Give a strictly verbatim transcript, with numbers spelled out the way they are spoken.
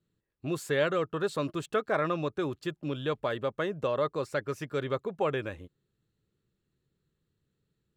ମୁଁ ସେୟାର୍ଡ ଅଟୋରେ ସନ୍ତୁଷ୍ଟ କାରଣ ମୋତେ ଉଚିତ ମୂଲ୍ୟ ପାଇବା ପାଇଁ ଦର କଷାକଷି କରିବାକୁ ପଡ଼େ ନାହିଁ।